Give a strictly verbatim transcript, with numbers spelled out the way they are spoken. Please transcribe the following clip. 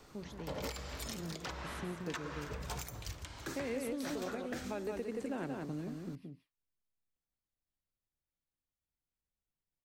Hoş değil. Hmm, kesinlikle böyle değil. Eee sonuç olarak halledebildiler mi konuyu?